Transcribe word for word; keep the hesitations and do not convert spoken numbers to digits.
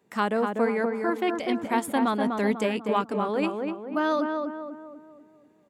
Cado, for your perfect impress them on the third date guacamole? Well,